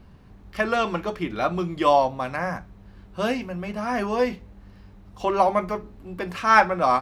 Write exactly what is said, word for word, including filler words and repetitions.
แค่เริ่มมันก็ผิดแล้วมึงยอมมานะเฮ้ยมันไม่ได้เว้ยคนเรามันก็เป็นทาสมันเหรอ